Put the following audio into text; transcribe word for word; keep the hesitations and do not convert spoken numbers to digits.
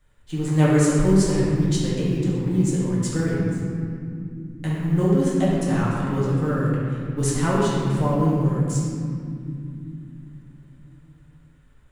She was never supposed to have reached the age of reason or experience. And who noticed epitaph it was averred was couched in the following words: